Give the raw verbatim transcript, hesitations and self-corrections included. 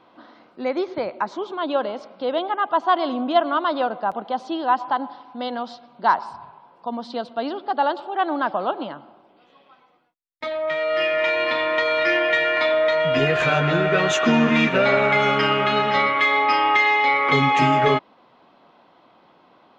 Le dice a sus mayores que vengan a pasar el invierno a Mallorca porque así gastan menos gas, como si els Països Catalans fueran una colonia. Vieja amiga oscuridad, contigo.